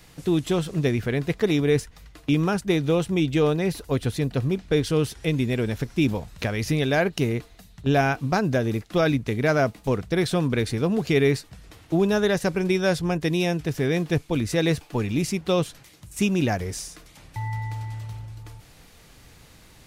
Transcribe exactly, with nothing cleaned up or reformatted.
cartuchos de diferentes calibres y más de dos millones ochocientos mil pesos en dinero en efectivo. Cabe señalar que la banda delictual, integrada por tres hombres y dos mujeres, una de las aprendidas mantenía antecedentes policiales por ilícitos similares.